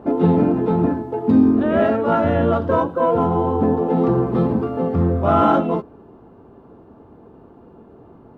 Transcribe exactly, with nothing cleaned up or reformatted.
Eva è l'altro colore.